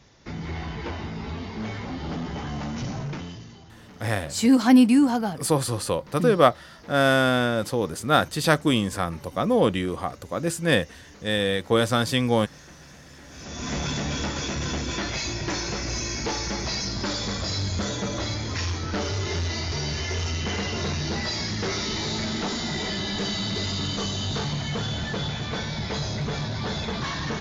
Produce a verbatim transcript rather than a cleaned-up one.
ええ、宗派に流派がある。そうそうそう。例えば、うん、えー、そうですな、智釈院さんとかの流派とかですね、えー、高野山真言